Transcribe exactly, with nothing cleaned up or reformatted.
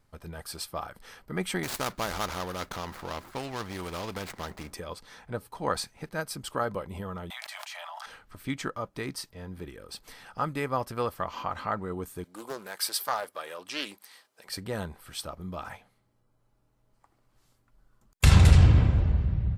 with the Nexus five. But make sure you stop by hot hardware dot com for our full review with all the benchmark details. And of course, hit that subscribe button here on our YouTube channel for future updates and videos. I'm Dave Altavilla for Hot Hardware with the Google Nexus five by L G. Thanks again for stopping by.